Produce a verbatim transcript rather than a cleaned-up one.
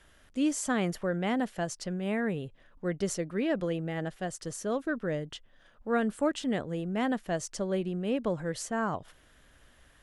These signs were manifest to Mary, were disagreeably manifest to Silverbridge, were unfortunately manifest to Lady Mabel herself.